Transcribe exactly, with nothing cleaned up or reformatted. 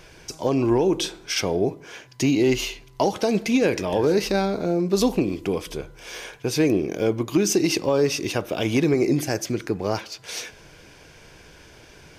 On-Road-Show, die ich auch dank dir, glaube ich, ja, äh, besuchen durfte. Deswegen äh, begrüße ich euch. Ich habe jede Menge Insights mitgebracht.